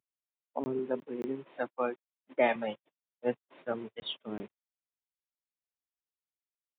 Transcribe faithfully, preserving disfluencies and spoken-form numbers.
All the buildings suffered damage, with some destroyed.